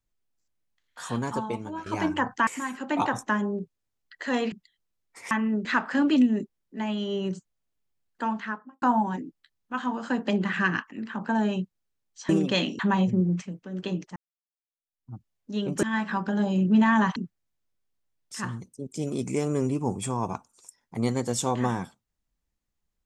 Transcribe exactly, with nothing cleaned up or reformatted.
เขาน่าอ๋อจะเป็นมาเพราะว่าเขาหลายอย่างเป็นกัปตันไม่เขาเป็นอ๋อกัปตันเคยการขับเครื่องบินในกองทัพมาก่อนว่าเขาก็เคยเป็นทหารเขาก็เลยช่าจริงงเก่งทำไมถึงถือปืนเก่งจังยิงปืนได้เขาก็เลยไม่น่าล่ะใช่ค่ะจริงๆอีกเรื่องหนึ่งที่ผมชอบอ่ะอันเนี้ยน่าจะชอบมากค่ะ